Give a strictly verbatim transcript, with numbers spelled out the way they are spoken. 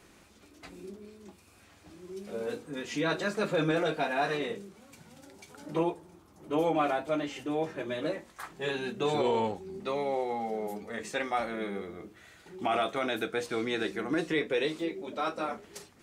Și această femelă care are două, două maratoane și două femele, două, două extrema maratone de peste o mie de kilometri, e pereche cu tata